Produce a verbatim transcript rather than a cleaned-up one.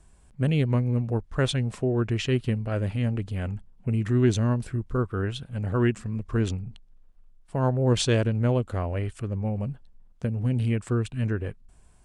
Many among them were pressing forward to shake him by the hand again, when he drew his arm through Perker's and hurried from the prison, far more sad and melancholy for the moment than when he had first entered it.